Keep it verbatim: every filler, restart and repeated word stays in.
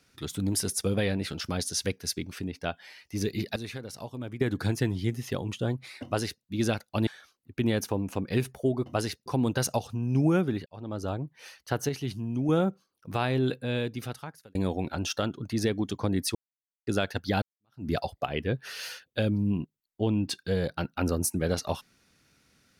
Bloß du nimmst das Zwölfer ja nicht und schmeißt es weg. Deswegen finde ich da diese, ich, also ich höre das auch immer wieder, du kannst ja nicht jedes Jahr umsteigen. Was ich, wie gesagt, auch nicht, ich bin ja jetzt vom, vom elf Pro, was ich komme und das auch nur, will ich auch nochmal sagen, tatsächlich nur, weil äh, die Vertragsverlängerung anstand und die sehr gute Kondition gesagt habe, ja, das machen wir auch beide. Ähm, und äh, an, ansonsten wäre das auch